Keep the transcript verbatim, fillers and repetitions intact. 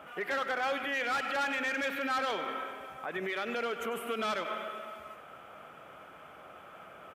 ఇక్కడ ఒక రాజీ రాజ్యాన్ని నిర్మిస్తున్నారు, అది మీరందరూ చూస్తున్నారు.